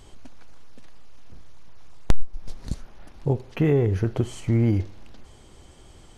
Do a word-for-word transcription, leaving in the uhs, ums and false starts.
Ok, je te suis.